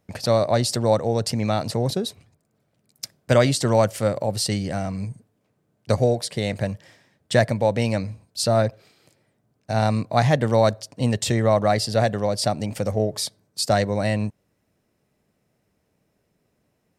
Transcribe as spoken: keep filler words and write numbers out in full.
because I, I used to ride all of Timmy Martin's horses, but I used to ride for obviously um, the Hawks camp and Jack and Bob Ingham. So um, I had to ride in the two-year-old races. I had to ride something for the Hawks stable, and